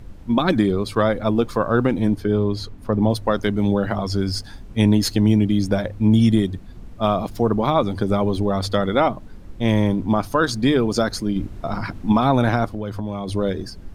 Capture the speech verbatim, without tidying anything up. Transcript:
my deals, right? I look for urban infills. For the most part, they've been warehouses in these communities that needed uh, affordable housing, because that was where I started out. And my first deal was actually a mile and a half away from where I was raised.